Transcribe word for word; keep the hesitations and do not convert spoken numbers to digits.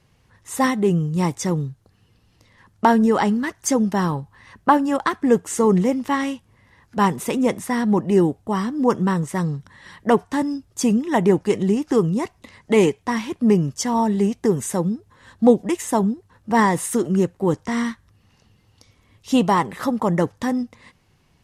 gia đình nhà chồng. Bao nhiêu ánh mắt trông vào, bao nhiêu áp lực dồn lên vai, bạn sẽ nhận ra một điều quá muộn màng rằng độc thân chính là điều kiện lý tưởng nhất để ta hết mình cho lý tưởng sống, mục đích sống và sự nghiệp của ta. Khi bạn không còn độc thân,